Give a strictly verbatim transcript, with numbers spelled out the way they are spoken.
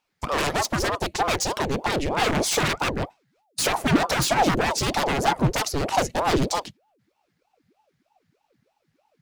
La responsabilité climatique a des parts d'humains sur la table. Sauf la notation géopolitique dans un contexte de crise énergétique.